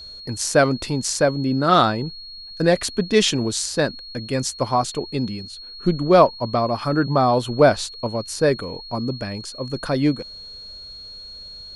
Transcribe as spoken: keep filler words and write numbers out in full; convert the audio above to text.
In seventeen seventy-nine, an expedition was sent against the hostile Indians who dwelt about a hundred miles west of Otsego on the banks of the Cayuga.